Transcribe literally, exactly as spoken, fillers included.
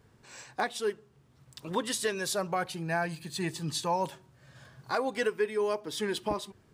Actually, we'll just end this unboxing now. You can see it's installed. I will get a video up as soon as possible.